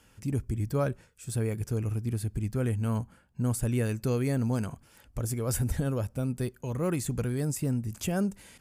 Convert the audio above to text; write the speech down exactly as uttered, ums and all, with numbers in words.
retiro espiritual. Yo sabía que esto de los retiros espirituales no, no salía del todo bien. Bueno, parece que vas a tener bastante horror y supervivencia en The Chant.